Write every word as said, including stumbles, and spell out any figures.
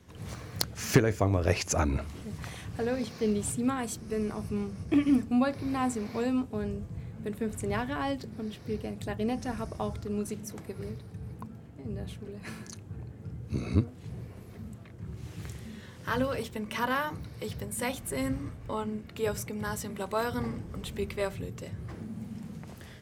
Vielleicht fangen wir rechts an. Hallo, ich bin die Sima, ich bin auf dem Humboldt-Gymnasium Ulm und bin fünfzehn Jahre alt und spiele gerne Klarinette, habe auch den Musikzug gewählt in der Schule. Mhm. Hallo, ich bin Kara, ich bin sechzehn und gehe aufs Gymnasium Blaubeuren und spiele Querflöte.